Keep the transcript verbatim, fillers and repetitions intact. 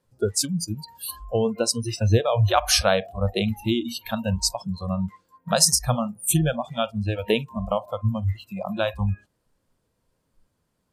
Situation sind und dass man sich dann selber auch nicht abschreibt oder denkt, hey, ich kann da nichts machen, sondern meistens kann man viel mehr machen, als man selber denkt. Man braucht halt nur mal die richtige Anleitung